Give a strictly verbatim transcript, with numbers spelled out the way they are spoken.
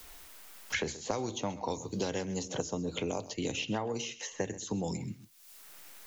Przez cały ciąg owych daremnie straconych lat jaśniałeś w sercu moim.